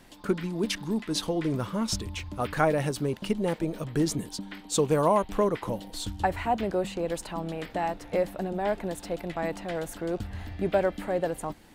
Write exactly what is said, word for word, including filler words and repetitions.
could be which group is holding the hostage. Al-Qaeda has made kidnapping a business, so there are protocols. I've had negotiators tell me that if an American is taken by a terrorist group, you better pray that it's Al-Qaeda.